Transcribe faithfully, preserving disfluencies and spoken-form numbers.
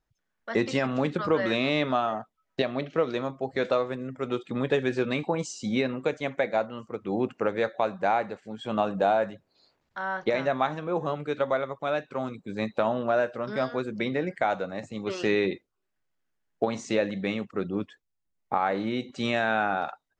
Mas Eu que tinha tipo de muito problema? problema, tinha muito problema porque eu estava vendendo um produto que muitas vezes eu nem conhecia, nunca tinha pegado no produto para ver a qualidade, a funcionalidade. Ah, E ainda tá. mais no meu ramo que eu trabalhava com eletrônicos. Então, o eletrônico é uma Hum, coisa bem delicada, né? Sem sim. você conhecer ali bem o produto. Aí tinha.